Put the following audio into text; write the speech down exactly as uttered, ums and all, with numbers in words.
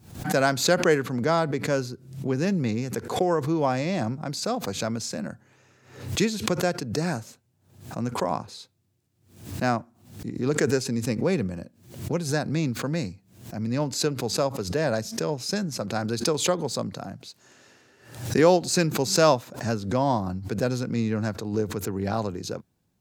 That I'm separated from God because within me, at the core of who I am, I'm selfish, I'm a sinner. Jesus put that to death on the cross. Now, you look at this and you think, wait a minute, what does that mean for me? I mean, the old sinful self is dead. I still sin sometimes. I still struggle sometimes. The old sinful self has gone, but that doesn't mean you don't have to live with the realities of it.